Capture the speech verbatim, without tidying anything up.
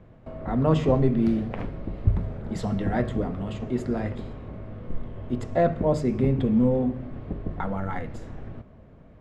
I'm not sure, maybe it's on the right way, I'm not sure. It's like it helps us again to know our rights.